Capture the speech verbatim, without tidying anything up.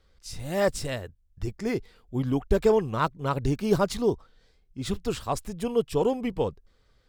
ছ্যাঃ ছ্যাঃ! দেখলে ওই লোকটা কেমন নাক না ঢেকেই হাঁচল? এসব তো স্বাস্থ্যের জন্য চরম বিপদ।